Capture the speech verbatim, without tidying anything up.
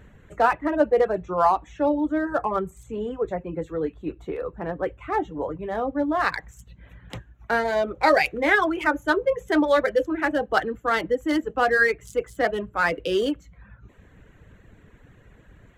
It's got kind of a bit of a drop shoulder on C, which I think is really cute too. Kind of like casual, you know, relaxed. Um, all right, now we have something similar, but this one has a button front. This is Butterick six seven five eight.